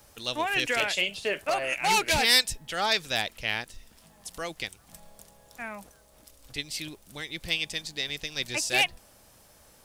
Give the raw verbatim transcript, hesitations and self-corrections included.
Level fifty. I changed it by... Oh, you oh, can't drive that, Cat. It's broken. Oh. Didn't you... Weren't you paying attention to anything they just I said? Can't.